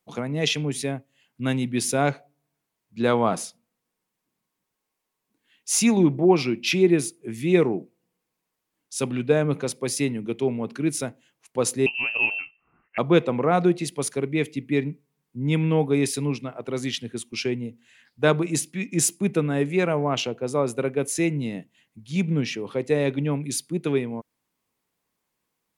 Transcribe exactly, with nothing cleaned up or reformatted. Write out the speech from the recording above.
хранящемуся на небесах для вас. Силою Божию через веру, соблюдаемых ко спасению, готовому открыться в последний. Об этом радуйтесь, поскорбев теперь немного, если нужно, от различных искушений, дабы испытанная вера ваша оказалась драгоценнее гибнущего, хотя и огнем испытываемого,